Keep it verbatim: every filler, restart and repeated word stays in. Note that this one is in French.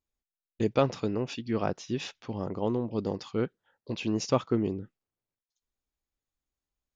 Les peintres non figuratifs, pour un grand nombre d'entre eux, ont une histoire commune.